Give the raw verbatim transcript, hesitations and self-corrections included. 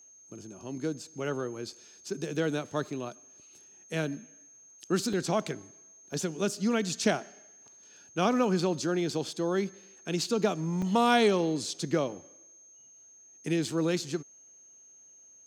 what is it now, Home Goods, whatever it was. So they're in that parking lot. And we're sitting there talking. I said, well, let's, you and I just chat. Now, I don't know his whole journey, his whole story, and he's still got miles to go in his relationship.